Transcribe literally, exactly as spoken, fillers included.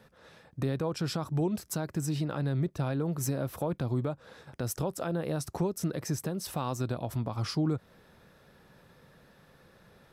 Der Deutsche Schachbund zeigte sich in einer Mitteilung sehr erfreut darüber, dass trotz einer erst kurzen Existenzphase der Offenbacher Schule